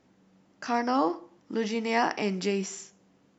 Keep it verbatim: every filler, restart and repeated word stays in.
Carnell Lugenia and Jace